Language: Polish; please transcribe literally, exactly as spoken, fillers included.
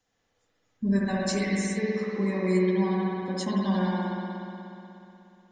Wydał cichy syk, ujął jej dłoń, pociągnął ją.